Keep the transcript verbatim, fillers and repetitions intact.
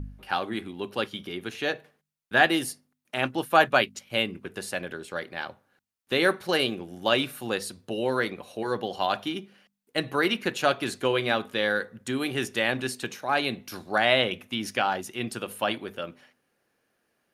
Calgary who looked like he gave a shit. That is amplified by ten with the Senators right now. They are playing lifeless, boring, horrible hockey. And Brady Tkachuk is going out there doing his damnedest to try and drag these guys into the fight with them.